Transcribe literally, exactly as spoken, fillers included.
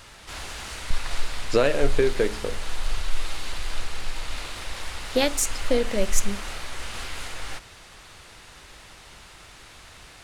Sei ein Filmtexter. Jetzt Filmtexten.